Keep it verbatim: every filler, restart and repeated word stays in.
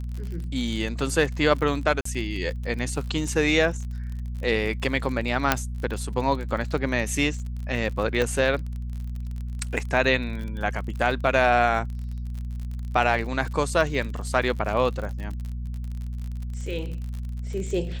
Uh-huh. Y entonces te iba a preguntar si en esos quince días, eh, ¿qué me convenía más? Pero supongo que con esto que me decís, eh, podría ser estar en la capital para, para algunas cosas y en Rosario para otras, ¿no? Sí, sí, sí.